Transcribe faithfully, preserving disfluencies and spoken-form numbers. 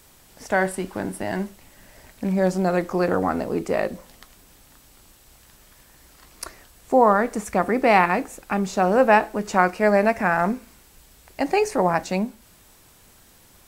star sequins in. And here's another glitter one that we did. For Discovery Bags, I'm Shelley Levet with child care land dot com, and thanks for watching.